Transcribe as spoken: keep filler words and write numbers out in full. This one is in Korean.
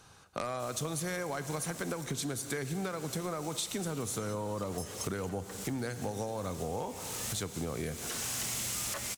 아, 전세 와이프가 살 뺀다고 결심했을 때 힘내라고 퇴근하고 치킨 사줬어요 라고. 그래요, 뭐 힘내 먹어라고 하셨군요. 예.